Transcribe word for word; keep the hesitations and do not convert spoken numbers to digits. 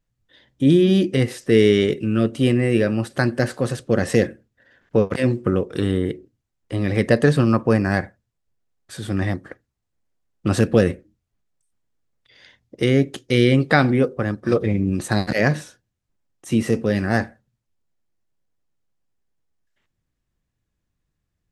y este, no tiene, digamos, tantas cosas por hacer. Por ejemplo, eh, en el G T A tres uno no puede nadar. Eso es un ejemplo. No se puede. Eh, en cambio, por ejemplo, en San Andreas sí se puede nadar.